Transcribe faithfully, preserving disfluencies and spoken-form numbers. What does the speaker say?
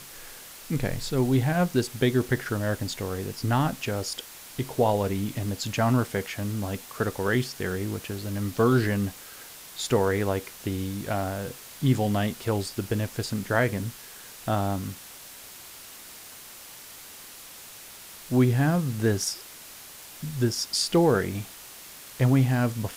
Okay, so we have this bigger picture American story that's not just equality and it's genre fiction like Critical Race Theory, which is an inversion story like the uh, evil knight kills the beneficent dragon. Um, we have this this story, and we have